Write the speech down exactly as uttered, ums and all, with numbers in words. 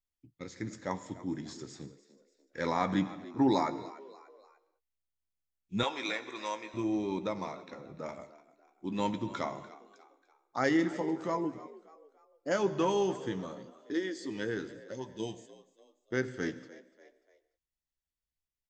Parece aqueles carros futuristas, assim. Ela abre pro lado. Não me lembro o nome do, da marca, da, o nome do carro. Aí ele falou que eu aluguei. É o Dolphin, mano. Isso mesmo, é o Dolphin. Perfeito.